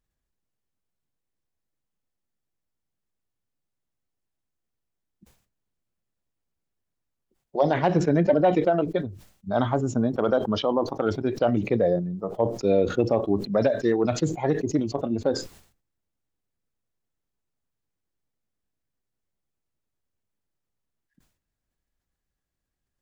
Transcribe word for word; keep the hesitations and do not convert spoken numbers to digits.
وانا حاسس ان انت بدات تعمل كده. انا حاسس ان انت بدات ما شاء الله الفتره اللي فاتت تعمل كده، يعني انت تحط خطط وبدات ونفذت حاجات كتير الفتره اللي فاتت.